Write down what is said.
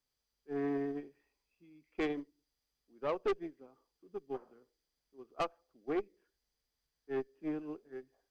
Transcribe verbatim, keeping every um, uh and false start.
Uh, he came without a visa to the border. He was asked to wait uh, till uh,